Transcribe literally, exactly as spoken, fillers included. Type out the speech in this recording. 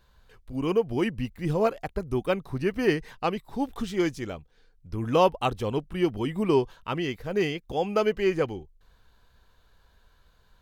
পুরনো বই বিক্রি হওয়ার একটা দোকান খুঁজে পেয়ে আমি খুব খুশি হয়েছিলাম। দুর্লভ আর জনপ্রিয় বইগুলো আমি এখানে কম দামে পেয়ে যাব।